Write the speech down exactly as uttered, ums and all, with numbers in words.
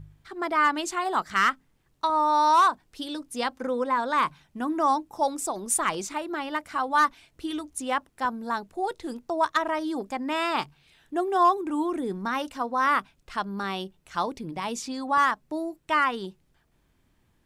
ธรรมดาไม่ใช่หรอคะอ๋อพี่ลูกเจี๊ยบรู้แล้วแหละน้องๆคงสงสัยใช่ไหมล่ะคะว่าพี่ลูกเจี๊ยบกำลังพูดถึงตัวอะไรอยู่กันแน่น้องๆรู้หรือไม่คะว่าทำไมเขาถึงได้ชื่อว่าปูไก่